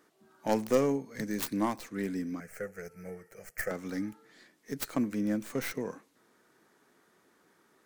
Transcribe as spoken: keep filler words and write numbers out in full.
Although it is not really my favorite mode of traveling, it's convenient for sure.